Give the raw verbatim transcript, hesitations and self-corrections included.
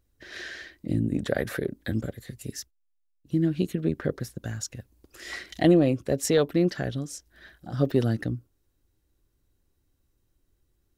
in the dried fruit and butter cookies. You know, he could repurpose the basket. Anyway, that's the opening titles. I hope you like them.